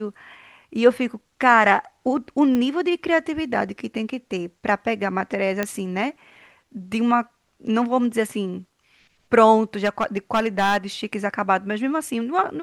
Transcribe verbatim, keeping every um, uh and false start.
E eu fico, cara, o, o nível de criatividade que tem que ter para pegar materiais assim, né? De uma, não vamos dizer assim, pronto, já qua- de qualidade, chiques, acabados, mas mesmo assim, numa-